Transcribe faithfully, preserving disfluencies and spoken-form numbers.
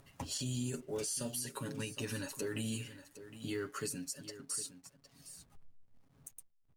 He was subsequently given a thirty-year prison sentence.